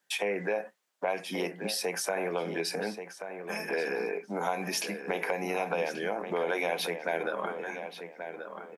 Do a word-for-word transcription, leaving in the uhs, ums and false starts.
şeyde belki yetmiş seksen yıl öncesinin e, mühendislik mekaniğine dayanıyor. Böyle gerçekler de var. Böyle gerçekler de var.